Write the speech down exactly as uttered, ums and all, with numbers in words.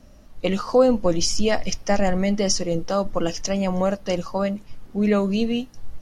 El joven policía está realmente desorientado por la extraña muerte del joven Willoughby.